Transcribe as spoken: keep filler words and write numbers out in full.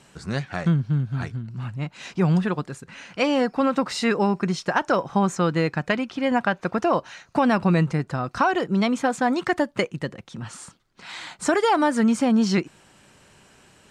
ですね。はい。うんうんうんうん、はい。まあね、いや面白かったです。えー、この特集をお送りした後、放送で語りきれなかったことをコーナーコメンテーターカール南沢さんに語っていただきます。それではまずにせんにじゅう